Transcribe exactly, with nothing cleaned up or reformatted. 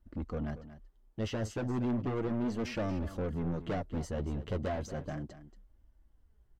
می کند. نشسته بودیم دور میز و شام می خوردیم و گپ می زدیم که در زدند.